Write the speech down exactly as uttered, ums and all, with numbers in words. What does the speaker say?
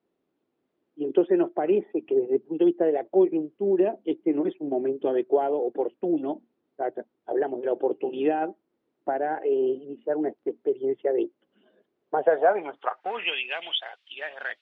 Y entonces nos parece que desde el punto de vista de la coyuntura, este no es un momento adecuado, oportuno, hablamos de la oportunidad para eh, iniciar una experiencia de esto. Más allá de nuestro apoyo, digamos, a actividades